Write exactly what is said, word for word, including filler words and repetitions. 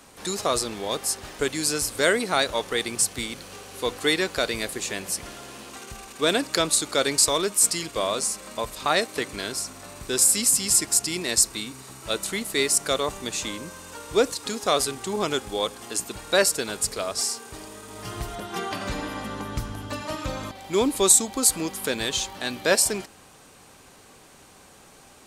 two thousand watts produces very high operating speed for greater cutting efficiency. When it comes to cutting solid steel bars of higher thickness, the C C sixteen S P, a three-phase cut-off machine with two thousand two hundred watt, is the best in its class. Known for super smooth finish and best in